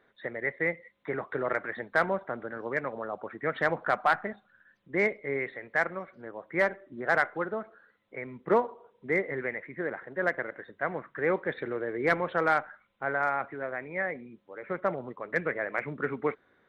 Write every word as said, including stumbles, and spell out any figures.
se merece que los que lo representamos, tanto en el gobierno como en la oposición, seamos capaces de eh, sentarnos, negociar y llegar a acuerdos en pro del beneficio de la gente a la que representamos. Creo que se lo debíamos a la, a la ciudadanía y por eso estamos muy contentos. Y además un presupuesto